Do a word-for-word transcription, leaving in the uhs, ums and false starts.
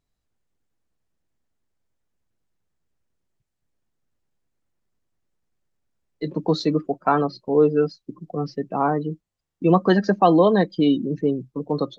Eu não consigo focar nas coisas, fico com ansiedade. E uma coisa que você falou, né, que, enfim, por conta do